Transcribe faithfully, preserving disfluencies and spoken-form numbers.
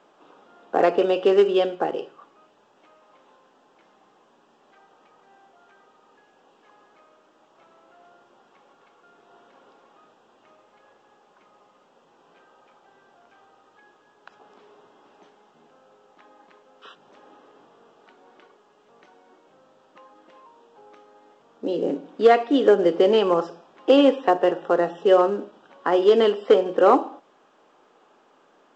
para que me quede bien parejo. Miren, y aquí donde tenemos esa perforación, ahí en el centro,